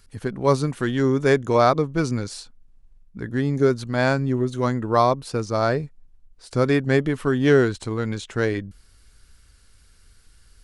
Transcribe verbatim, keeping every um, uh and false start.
If it wasn't for you, they'd go out of business. The green goods man you was going to rob, says I, studied maybe for years to learn his trade.